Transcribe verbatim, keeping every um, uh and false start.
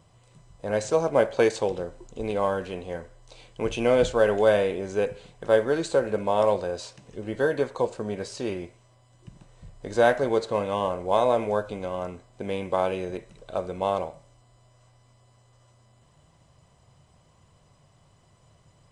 And I still have my placeholder in the origin here. And what you notice right away is that if I really started to model this, it would be very difficult for me to see exactly what's going on while I'm working on the main body of the, of the model.